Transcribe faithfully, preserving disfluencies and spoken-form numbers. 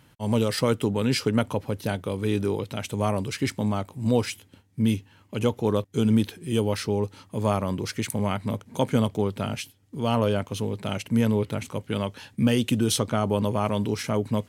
a magyar sajtóban is, hogy megkaphatják a védőoltást a várandós kismamák. Most mi a gyakorlat, ön mit javasol a várandós kismamáknak? Kapjanak oltást, vállalják az oltást, milyen oltást kapjanak, melyik időszakában a várandóságuknak,